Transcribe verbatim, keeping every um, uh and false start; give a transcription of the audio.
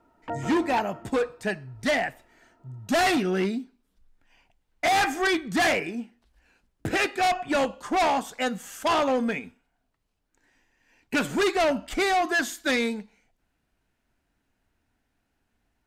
You got to put to death daily, every day, pick up your cross and follow me. Because we're going to kill this thing